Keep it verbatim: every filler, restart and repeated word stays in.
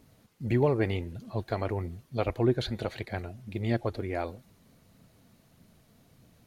Viu al Benín, el Camerun, la República Centreafricana, Guinea Equatorial.